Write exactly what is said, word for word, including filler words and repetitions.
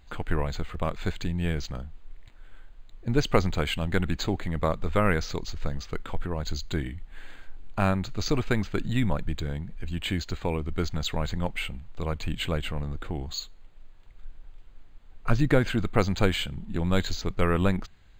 copywriter for about fifteen years now. In this presentation I'm going to be talking about the various sorts of things that copywriters do and the sort of things that you might be doing if you choose to follow the business writing option that I teach later on in the course. As you go through the presentation, you'll notice that there are links